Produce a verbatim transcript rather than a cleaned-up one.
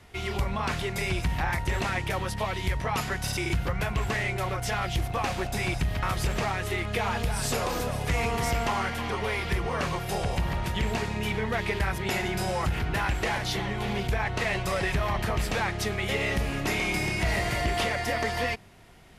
You were mocking me, acting like I was part of your property, remembering all the times you fought with me. I'm surprised it got so. Things aren't the way they were before. You wouldn't even recognize me anymore. Not that you knew me back then, but it all comes back to me in the end. You kept everything.